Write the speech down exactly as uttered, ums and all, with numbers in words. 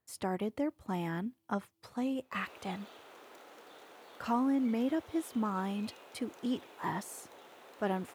started their plan of play actin'. Colin made up his mind to eat less, but unfortunately,